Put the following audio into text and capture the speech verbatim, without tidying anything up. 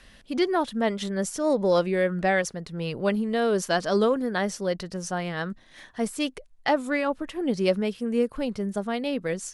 He did not mention a syllable of your embarrassment to me, when he knows that, alone and isolated as I am, I seek every opportunity of making the acquaintance of my neighbours.